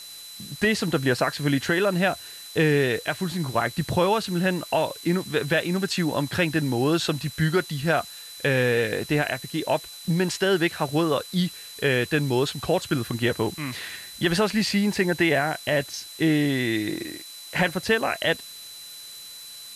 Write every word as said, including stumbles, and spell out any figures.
det, som der bliver sagt selvfølgelig i traileren her, øh, er fuldstændig korrekt. De prøver simpelthen at inno- være innovative omkring den måde, som de bygger de her, øh, det her R P G op, men stadigvæk har rødder i øh, den måde, som kortspillet fungerer på. Mm. Jeg vil så også lige sige en ting, og det er, at øh, han fortæller, at